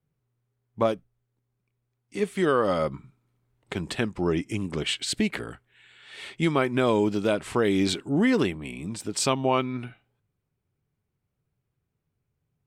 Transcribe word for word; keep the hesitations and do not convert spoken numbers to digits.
But if you're a contemporary English speaker, you might know that that phrase really means that someone